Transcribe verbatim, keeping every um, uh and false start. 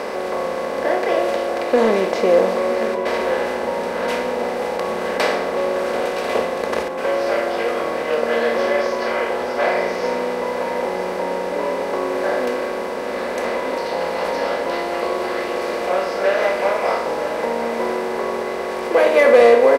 I love you too. Right here, babe. We're